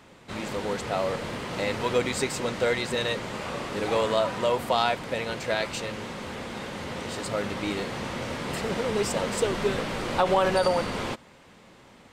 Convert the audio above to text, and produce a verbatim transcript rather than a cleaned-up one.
use the horsepower. And we'll go do sixty-one thirties in it. It'll go low five depending on traction. It's just hard to beat it. They sound so good. I want another one.